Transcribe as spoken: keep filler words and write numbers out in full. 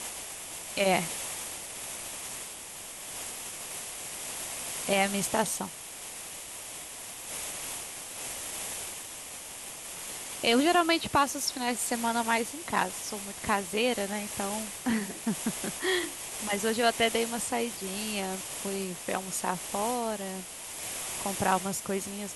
É, é a minha estação. Eu geralmente passo os finais de semana mais em casa. Sou muito caseira, né? Então. Mas hoje eu até dei uma saidinha, fui, fui almoçar fora, comprar umas coisinhas